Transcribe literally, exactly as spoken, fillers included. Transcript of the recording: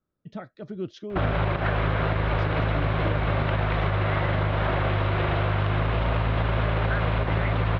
Tacka för Guds skull.